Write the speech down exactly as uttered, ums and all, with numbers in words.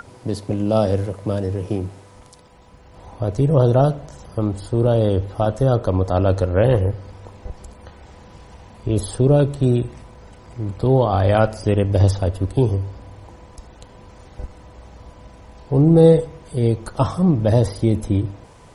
बिस्मिल्लाहिर्रहमानिर्रहीम। ख़वातीन व हज़रात, हम सूरह फातिहा का मुताला कर रहे हैं। इस सूरह की दो आयात ज़ेर बहस आ चुकी हैं। उनमें एक अहम बहस ये थी